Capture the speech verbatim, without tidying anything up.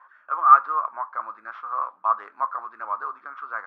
এবং আজও Mecca Medina সহ বাদে মক্কা মদিনা বাদে অধিকাংশ জায়গা